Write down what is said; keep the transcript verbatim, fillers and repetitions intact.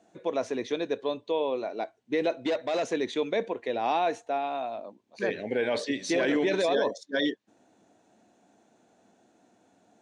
por las selecciones de pronto la, la, la, va la selección B porque la A está... Sí, hombre, no, sí, sí hay un... Pierde valor. Sí hay, sí hay,